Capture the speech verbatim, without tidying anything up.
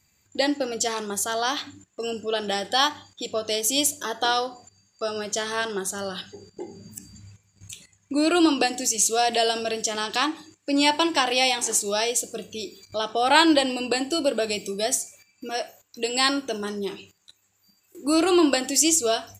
dan pemecahan masalah, pengumpulan data, hipotesis, atau pemecahan masalah. Guru membantu siswa dalam merencanakan penyiapan karya yang sesuai seperti laporan dan membantu berbagai tugas dengan temannya. Guru membantu siswa